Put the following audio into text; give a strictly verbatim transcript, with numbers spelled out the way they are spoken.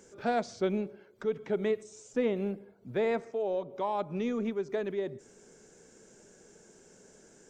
person could commit sin. Therefore, God knew he was going to be a